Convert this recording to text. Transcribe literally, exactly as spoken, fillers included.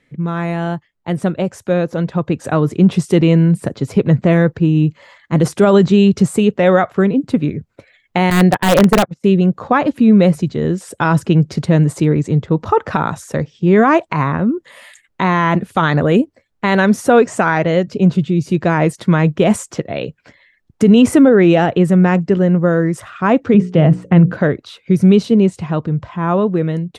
admire, and some experts on topics I was interested in, such as hypnotherapy and astrology, to see if they were up for an interview. And I ended up receiving quite a few messages asking to turn the series into a podcast. So here I am, and finally, and I'm so excited to introduce you guys to my guest today. Denisa Maria is a Magdalene Rose high priestess and coach whose mission is to help empower women